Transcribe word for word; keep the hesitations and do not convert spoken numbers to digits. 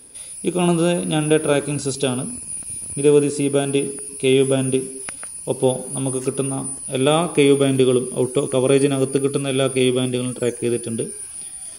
ഈ കാണുന്നത് ഞാൻ എൻ്റെ ട്രാക്കിംഗ് സിസ്റ്റമാണ്. നിരവധി C band, K U band, ഒപ്പം നമുക്ക് കിട്ടുന്ന എല്ലാ കെ യു ബാൻഡുകളും ഔട്ട് കവറേജിനകത്ത് കിട്ടുന്ന എല്ലാ കെ യു ബാൻഡുകളും ട്രാക്ക് ചെയ്തിട്ടുണ്ട്.